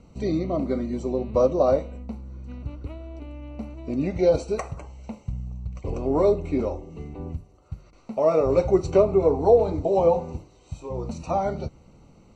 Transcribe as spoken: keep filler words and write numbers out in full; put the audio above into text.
theme, I'm going to use a little Bud Light. And you guessed it, a little roadkill. All right, our liquid's come to a rolling boil, so it's time to